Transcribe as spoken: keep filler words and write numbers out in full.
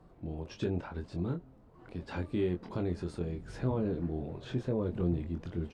뭐 주제는 다르지만 자기의 북한에 있어서의 생활, 뭐 실생활 이런 얘기들을